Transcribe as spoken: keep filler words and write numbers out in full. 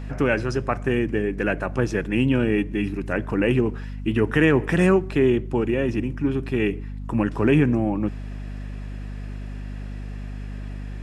Todavía eso hace parte de, de la etapa de ser niño, de, de disfrutar del colegio. Y yo creo, creo que podría decir incluso que como el colegio no, no